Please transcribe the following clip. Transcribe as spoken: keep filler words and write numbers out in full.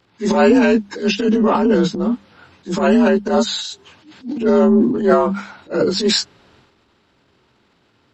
die Freiheit steht über alles, ne? Die Freiheit, dass ähm, ja äh, sich